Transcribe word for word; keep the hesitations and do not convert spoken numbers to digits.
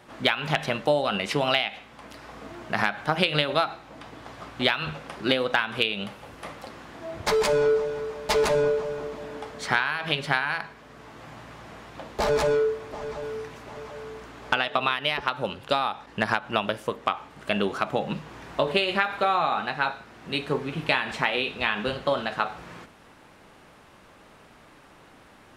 ย้ำแท็บเทมโปก่อนในช่วงแรกนะครับถ้าเพลงเร็วก็ย้ำเร็วตามเพลงช้าเพลงช้าอะไรประมาณเนี้ยครับผมก็นะครับลองไปฝึกปรับกันดูครับผมโอเคครับก็นะครับนี่คือวิธีการใช้งานเบื้องต้นนะครับ